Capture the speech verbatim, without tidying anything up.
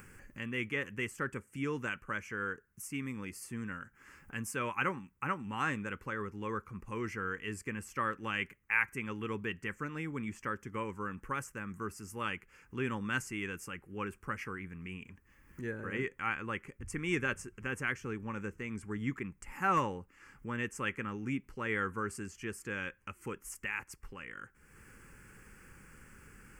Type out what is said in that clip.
and they get they start to feel that pressure seemingly sooner. And so I don't I don't mind that a player with lower composure is going to start like acting a little bit differently when you start to go over and press them versus like Lionel Messi. That's like, what does pressure even mean? Yeah. Right. I, like to me, that's that's actually one of the things where you can tell when it's like an elite player versus just a, a foot stats player.